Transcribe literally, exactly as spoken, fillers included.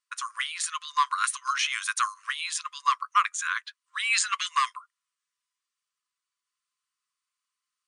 That's a reasonable number. That's the word she used. It's a reasonable number. Not exact. Reasonable number.